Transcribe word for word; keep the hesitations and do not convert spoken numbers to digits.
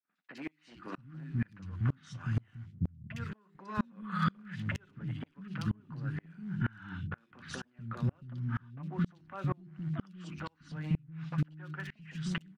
Третий глава этого послания. В первых главах, в первой и во второй главе послания к Галатам апостол Павел обсуждал свои автобиографические